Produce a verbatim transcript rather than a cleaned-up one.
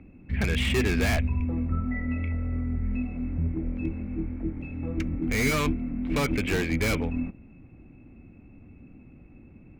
What kind of shit is that? There you go. Fuck the Jersey Devil.